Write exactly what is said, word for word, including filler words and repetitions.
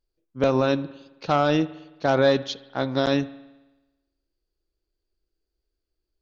felen, cae, garej, angau.